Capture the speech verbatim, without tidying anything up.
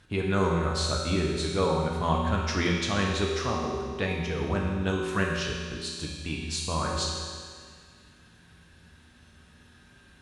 He had known us years ago in a far country in times of trouble and danger, when no friendship is to be despised.